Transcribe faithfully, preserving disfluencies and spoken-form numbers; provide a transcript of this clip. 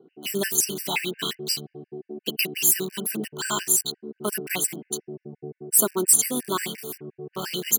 You must be very bad. It could be someone from the past or the present. Someone still alive, or who has